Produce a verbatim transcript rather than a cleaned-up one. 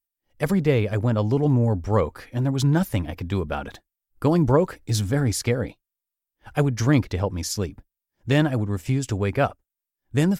Every day I went a little more broke, and there was nothing I could do about it. Going broke is very scary. I would drink to help me sleep. Then I would refuse to wake up. Then the